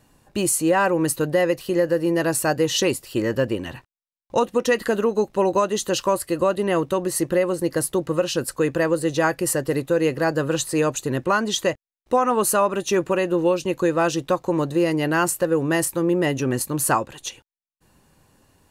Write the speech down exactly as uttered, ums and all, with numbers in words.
P C R umjesto devet hiljada dinara sada je šest hiljada dinara. Od početka drugog polugodišta školske godine autobusi prevoznika Stup Vršac koji prevoze đake sa teritorije grada Vršca i opštine Plandište ponovo saobraćaju po redu vožnje koji važi tokom odvijanja nastave u mesnom i međumesnom saobraćaju.